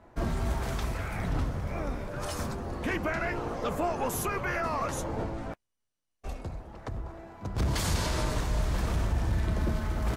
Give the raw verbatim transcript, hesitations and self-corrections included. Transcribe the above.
Keep at it! The fort will soon be ours!